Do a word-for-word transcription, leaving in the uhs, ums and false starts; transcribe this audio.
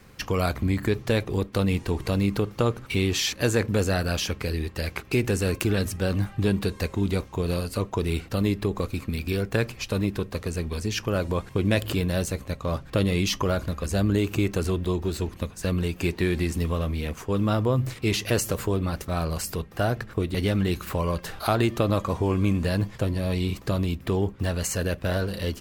iskolák működtek, ott tanítók tanítottak, és ezek bezárásra kerültek. kétezer-kilencben döntöttek úgy akkor az akkori tanítók, akik még éltek, és tanítottak ezekbe az iskolákba, hogy meg kéne ezeknek a tanyai iskoláknak az emlékét, az ott dolgozóknak az emlékét őrizni valamilyen formában, és ezt a formát választották, hogy egy emlékfalat állítanak, ahol minden tanyai tanító neve szerepel egy